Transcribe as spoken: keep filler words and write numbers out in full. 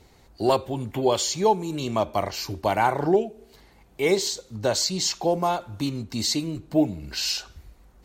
La puntuació mínima per superar-lo és de sis coma vint-i-cinc punts.